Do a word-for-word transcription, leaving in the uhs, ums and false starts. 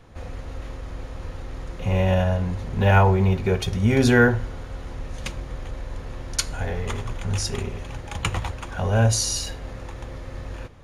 And now we need to go to the user. I, let's see, ls